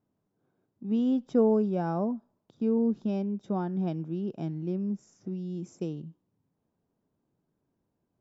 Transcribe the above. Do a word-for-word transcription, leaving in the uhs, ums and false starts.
Wee Cho Yaw Kwek Hian Chuan Henry and Lim Swee Say